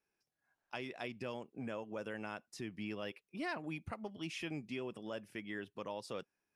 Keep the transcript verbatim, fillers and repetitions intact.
I, I don't know whether or not to be like, yeah, we probably shouldn't deal with the lead figures, but also